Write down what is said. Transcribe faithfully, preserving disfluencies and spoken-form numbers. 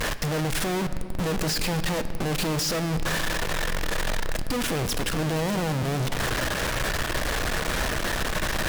And I'm afraid that this quintet making some difference between Diana and me.